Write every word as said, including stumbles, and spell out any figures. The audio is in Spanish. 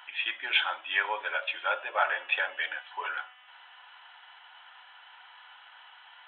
Municipio San Diego de la ciudad de Valencia en Venezuela.